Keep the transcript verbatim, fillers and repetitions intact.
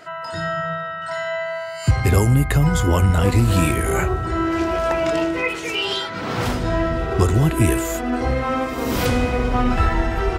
It only comes one night a year. But what if